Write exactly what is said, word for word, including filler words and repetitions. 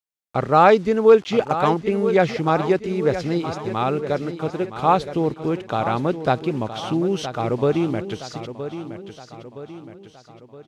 رائے دِنہٕ وٲلۍ چھِ اکاؤنٹنگ یا شماریٲتی ویژھنٕے استعمال کرنہٕ خٲطرٕ خاص طور پٲٹھۍ کارآمد تاکہ مخصوص کارٕبٲری میٹرکسٕچ